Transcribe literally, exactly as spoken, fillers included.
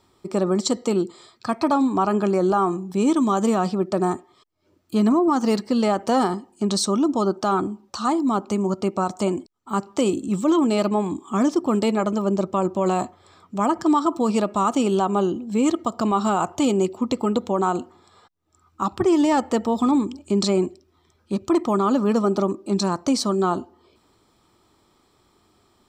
இருக்கிற வெளிச்சத்தில் கட்டடம் மரங்கள் எல்லாம் வேறு மாதிரி ஆகிவிட்டன. என்னமோ மாதிரி இருக்கு இல்லையா அத்தை என்று சொல்லும் போது தான் தாயம்மாத்தை முகத்தை பார்த்தேன். அத்தை இவ்வளவு நேரமும் அழுது கொண்டே நடந்து வந்திருப்பாள் போல. வழக்கமாக போகிற பாதை இல்லாமல் வேறு பக்கமாக அத்தை என்னை கூட்டிக் கொண்டு போனாள். அப்படி இல்லையா அத்தை போகணும் என்றேன். எப்படி போனாலும் வீடு வந்துடும் என்று அத்தை சொன்னாள்.